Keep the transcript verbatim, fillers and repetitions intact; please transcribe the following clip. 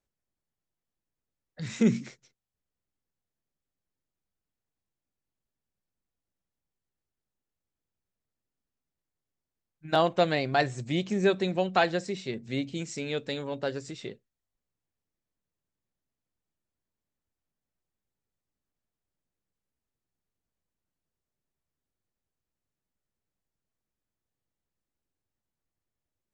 Não também, mas Vikings eu tenho vontade de assistir. Vikings, sim, eu tenho vontade de assistir.